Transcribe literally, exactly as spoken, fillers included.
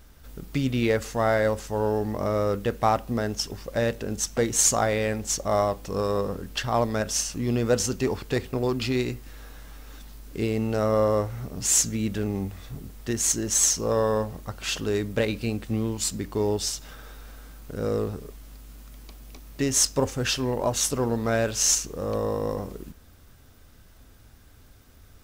P D F file from uh, departments of Earth and Space Science at uh, Chalmers University of Technology in uh, Sweden. This is uh, actually breaking news because uh, these professional astronomers uh,